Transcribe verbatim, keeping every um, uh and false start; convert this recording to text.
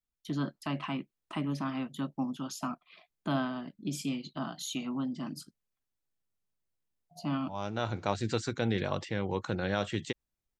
就是在态态度上还有这工作上的一些呃学问这样子。这样哇，那很高兴这次跟你聊天，我可能要去见